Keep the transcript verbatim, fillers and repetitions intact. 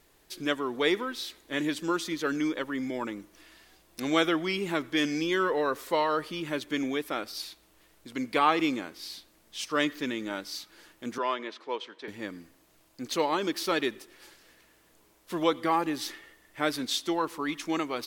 never wavers, and his mercies are new every morning. And whether we have been near or far, he has been with us. He's been guiding us, strengthening us, and drawing us closer to him. And so I'm excited for what God is, has in store for each one of us